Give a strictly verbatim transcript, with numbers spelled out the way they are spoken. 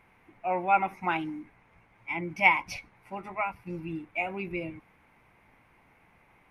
or one of mine, and that photograph will be everywhere.